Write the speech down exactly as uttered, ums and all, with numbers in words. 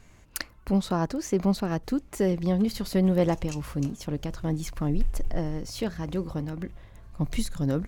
Bonsoir à tous et bonsoir à toutes. Bienvenue sur ce nouvel apérophonie sur le quatre-vingt-dix point huit euh, sur Radio Grenoble, Campus Grenoble.